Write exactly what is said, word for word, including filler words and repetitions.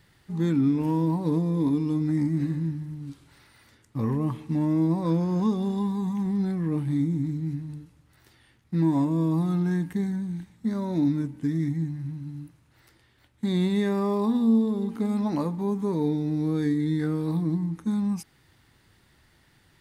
بالعالمين الرحمن الرحيم مالك يوم الدين إياك نعبد وإياك نستعين